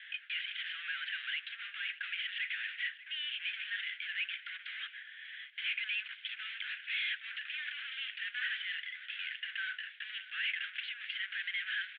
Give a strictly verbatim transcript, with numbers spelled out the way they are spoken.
Ja sitten some on semmoinen kiva paikka, missä sä käyt. Niin, niin siinä jotenkin tuntuu ehkä niinku kivalta. Mut vielä tuohon liittyen vähäsen, niin tota, tulipa ehkä ton kysymykseen, tai menee vähän